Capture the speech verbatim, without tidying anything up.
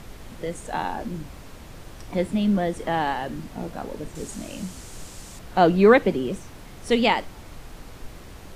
this, um, his name was, um, oh god, what was his name? Oh, Euripides. So yeah,